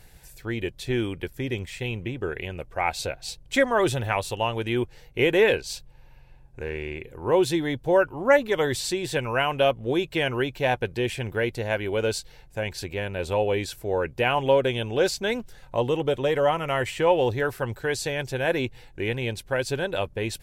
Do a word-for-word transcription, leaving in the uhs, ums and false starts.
three to two, defeating Shane Bieber in the process. Jim Rosenhaus along with you. It is the Rosie Report regular season roundup weekend recap edition. Great to have you with us. Thanks again, as always, for downloading and listening. A little bit later on in our show, we'll hear from Chris Antonetti, the Indians president of baseball.